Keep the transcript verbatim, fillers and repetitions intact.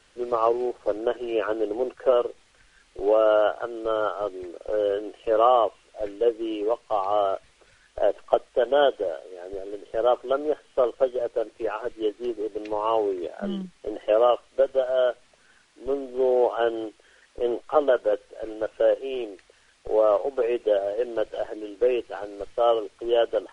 بالمعروف والنهي عن المنكر، وأن الانحراف الذي وقع قد تمادى، يعني الانحراف لم يحصل فجأة في عهد يزيد بن معاوية، الانحراف بدأ منذ أن انقلبت المفاهيم وأبعد أئمة أهل البيت عن مسار القيادة